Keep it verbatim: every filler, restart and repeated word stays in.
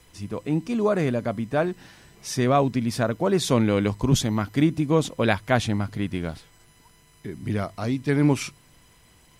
¿En qué lugares de la capital se va a utilizar? ¿Cuáles son lo, los cruces más críticos o las calles más críticas? Eh, mira, ahí tenemos